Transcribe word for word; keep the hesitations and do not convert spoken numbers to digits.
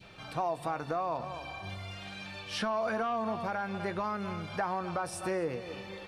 تا فردا. شاعران و پرندگان دهان بسته